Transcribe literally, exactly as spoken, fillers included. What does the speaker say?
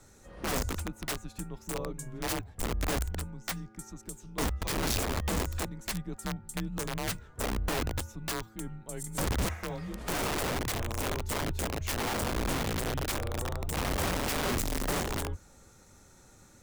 Was willst du, was ich dir noch sagen will? Mit der Musik ist das Ganze noch falsch. Trainingsliga zu gelangen und dann bist du noch im eigenen Gefangen.